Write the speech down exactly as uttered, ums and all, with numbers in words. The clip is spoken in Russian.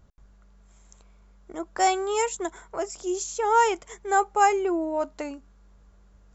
ну конечно восхищает на полеты